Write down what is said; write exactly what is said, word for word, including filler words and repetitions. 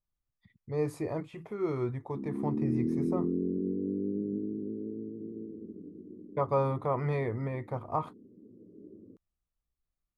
Mais c'est un petit peu euh, du côté fantaisique, c'est ça? Car, euh, car, mais, mais car Ark,